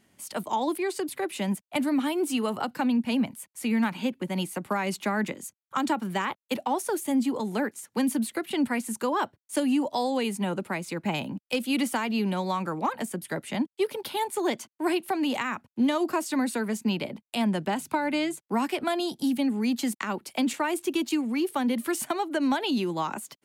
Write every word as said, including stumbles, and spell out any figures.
of all of your subscriptions and reminds you of upcoming payments, so you're not hit with any surprise charges. On top of that, it also sends you alerts when subscription prices go up, so you always know the price you're paying. If you decide you no longer want a subscription, you can cancel it right from the app. No customer service needed. And the best part is, Rocket Money even reaches out and tries to get you refunded for some of the money you lost.